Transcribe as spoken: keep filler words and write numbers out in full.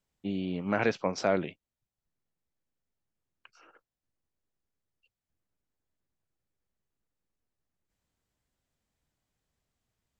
y más responsable.